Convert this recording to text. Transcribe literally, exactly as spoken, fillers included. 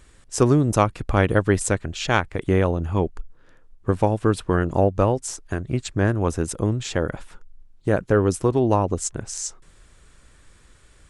Saloons occupied every second shack at Yale and Hope. Revolvers were in all belts, and each man was his own sheriff. Yet there was little lawlessness.